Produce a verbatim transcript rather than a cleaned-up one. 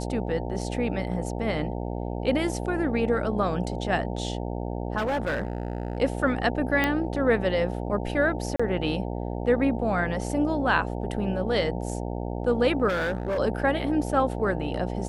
stupid this treatment has been, it is for the reader alone to judge. However, if from epigram, derivative, or pure absurdity there be born a single laugh between the lids, the laborer will accredit himself worthy of his